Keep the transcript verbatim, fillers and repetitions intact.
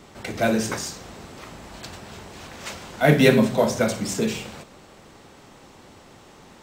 catalysis. I B M, of course, does research